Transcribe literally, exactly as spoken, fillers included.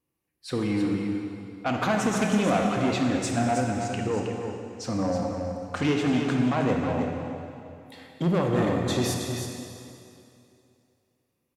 そういうあの間接的にはクリエーションにはつながるんですけど、そのクリエーションに行くまでの今はね